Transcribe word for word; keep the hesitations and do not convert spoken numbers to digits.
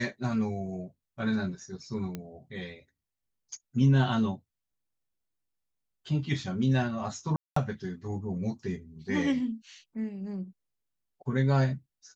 え、あの、あれなんですよ。その、えーみんな、あの、研究者はみんな、あの、アストロラベという道具を持っているので、うんうん。これが